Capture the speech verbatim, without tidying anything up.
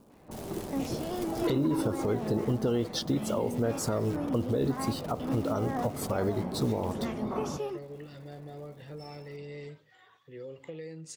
Elli verfolgt den Unterricht stets aufmerksam und meldet sich ab und an auch freiwillig zu Wort.